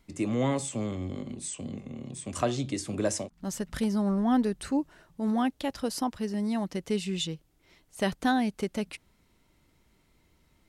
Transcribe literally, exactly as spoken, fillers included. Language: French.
Les témoins sont, sont, sont tragiques et sont glaçants. Dans cette prison loin de tout, au moins quatre cents prisonniers ont été jugés. Certains étaient accusés.